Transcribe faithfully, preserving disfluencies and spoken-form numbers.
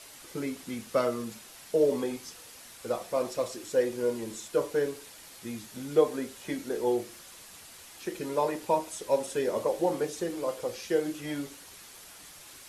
completely boned all meat with that fantastic sage and onion stuffing. These lovely cute little chicken lollipops. Obviously I got one missing like I showed you